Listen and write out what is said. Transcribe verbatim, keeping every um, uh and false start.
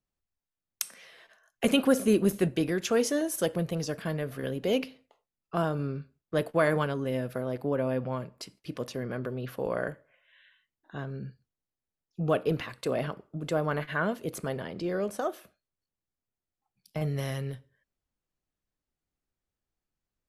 I think with the with the bigger choices, like when things are kind of really big, um, like where I want to live, or like what do I want to, people to remember me for, um, what impact do I ha- do I want to have? It's my ninety year old self, and then